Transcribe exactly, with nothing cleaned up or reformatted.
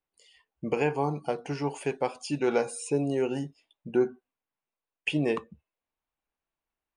Brévonnes a toujours fait partie de la seigneurie de Piney.